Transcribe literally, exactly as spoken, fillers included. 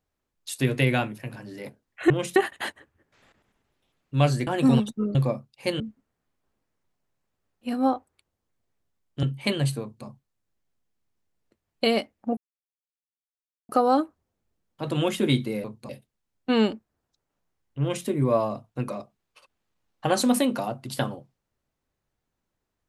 ちょっと予定が、みたいな感じで。この人、マジで、何この人、うんうん。なんか変、やば。ん変な人だった。え、他は？あともう一人いて、うん。もう一人は、なんか、話しませんかって来たの。